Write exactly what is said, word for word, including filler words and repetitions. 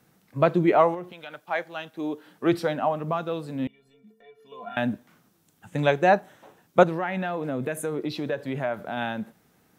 But we are working on a pipeline to retrain our models in using Airflow and things like that. But right now, no, that's the issue that we have. And